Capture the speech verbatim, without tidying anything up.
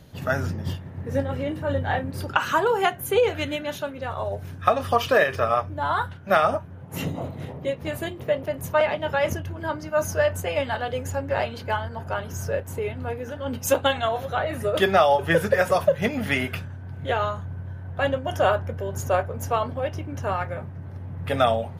Ich weiß es nicht. Wir sind auf jeden Fall in einem Zug. Ach, hallo Herr Zehe, wir nehmen ja schon wieder auf. Hallo Frau Stelter. Na? Na? Wir, wir sind, wenn, wenn zwei eine Reise tun, haben sie was zu erzählen. Allerdings haben wir eigentlich gar, noch gar nichts zu erzählen, weil wir sind noch nicht so lange auf Reise. Genau, wir sind erst auf dem Hinweg. Ja, meine Mutter hat Geburtstag und zwar am heutigen Tage. Genau.